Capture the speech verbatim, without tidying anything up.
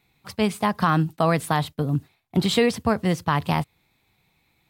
Talkspace.com forward slash boom. And to show your support for this podcast,